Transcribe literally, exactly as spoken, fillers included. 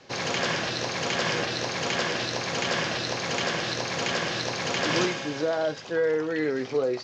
Disaster. We're gonna replace